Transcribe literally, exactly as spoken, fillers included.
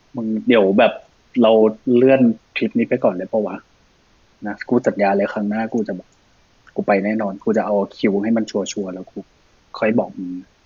มึงเดี๋ยวแบบเราเลื่อนทริปนี้ไปก่อนเลยปะวะนะกูสัญญาเลยครั้งหน้ากูจะแบบกูไปแน่นอนกูจะเอาคิวให้มันชัวร์ๆแล้วกูค่อยบอกมึง